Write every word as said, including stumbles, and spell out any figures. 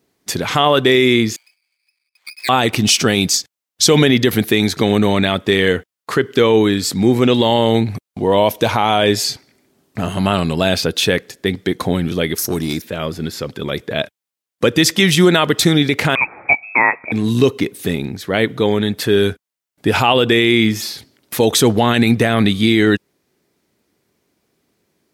to the holidays, wide constraints, so many different things going on out there. Crypto is moving along. We're off the highs. Um, I don't know. Last I checked, I think Bitcoin was like at forty-eight thousand or something like that. But this gives you an opportunity to kind of look at things, right? Going into the holidays, folks are winding down the year.